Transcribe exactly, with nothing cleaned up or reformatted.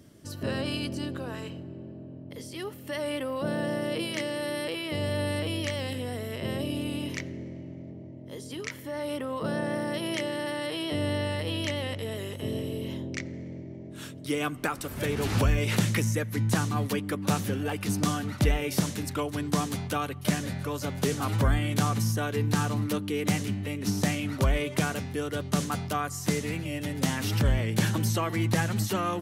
Fade to grey as you fade away, as you fade away. Yeah, I'm about to fade away, cause every time I wake up I feel like it's Monday. Something's going wrong with all the chemicals up in my brain. All of a sudden I don't look at anything the same way. Gotta build up of my thoughts sitting in an ashtray. I'm sorry that I'm so